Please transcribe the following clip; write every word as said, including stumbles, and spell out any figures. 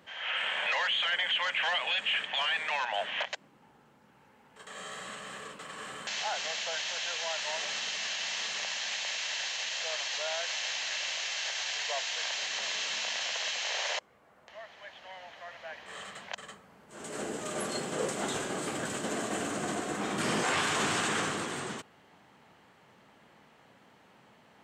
North sighting switch, Rutledge, line normal. Alright, north sighting switch is line normal. Starting back. About sixty meters. North switch normal, starting back.